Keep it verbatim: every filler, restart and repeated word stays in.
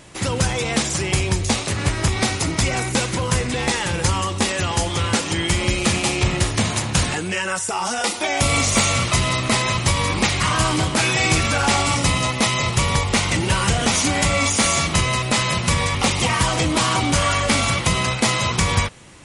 The way it seemed, disappointment haunted all my dreams. And then I saw her face. I'm a believer, and not a trace of doubt in my mind.